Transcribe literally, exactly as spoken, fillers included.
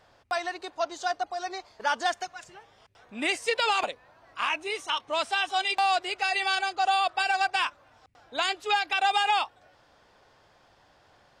पाइले कि फौजी सहायता पाइले राजरास्ता को आसिला निश्चित भाव में आज प्रशासनिक अधिकारी मानकर अपारगता लांचुआ कारोबार